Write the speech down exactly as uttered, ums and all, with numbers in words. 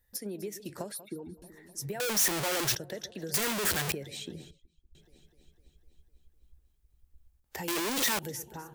niebieski kostium z białym symbolem szczoteczki do zębów na piersi. Tajemnicza wyspa.